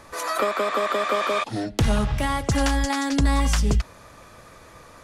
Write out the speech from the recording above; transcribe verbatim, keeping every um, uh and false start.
코카콜라 맛이